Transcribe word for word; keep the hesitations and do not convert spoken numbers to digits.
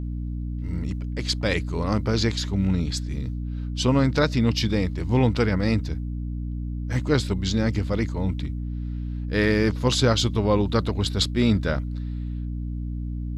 ex peco, no? I paesi ex comunisti sono entrati in Occidente volontariamente, e questo bisogna anche fare i conti. E forse ha sottovalutato questa spinta.